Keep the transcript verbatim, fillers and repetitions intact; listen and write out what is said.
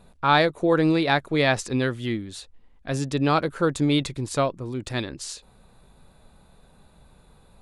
I accordingly acquiesced in their views, as it did not occur to me to consult the lieutenants.